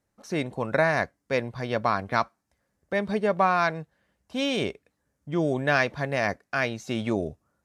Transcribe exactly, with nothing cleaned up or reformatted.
วัคซีนคนแรกเป็นพยาบาลครับเป็นพยาบาลที่อยู่ในแผนก ไอ ซี ยู